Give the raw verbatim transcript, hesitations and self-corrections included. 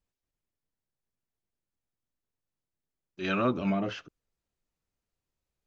يا راجل ما اعرفش.